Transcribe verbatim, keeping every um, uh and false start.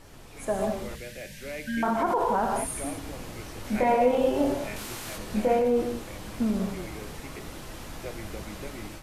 So, um, Hufflepuffs, they, they, hmm.